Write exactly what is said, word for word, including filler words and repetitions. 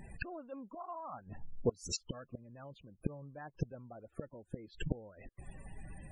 Two of them gone, was the startling announcement thrown back to them by the freckle-faced boy.